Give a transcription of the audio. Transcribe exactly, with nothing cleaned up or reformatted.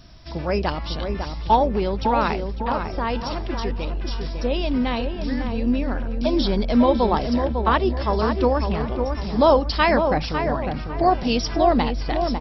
Great option. Great option. All-wheel drive. All-wheel drive. Outside temperature gauge. Day and night rear view mirror. Engine immobilizer. Immobilizer. Body color door handles. Low tire pressure warning. Four-piece floor mat set.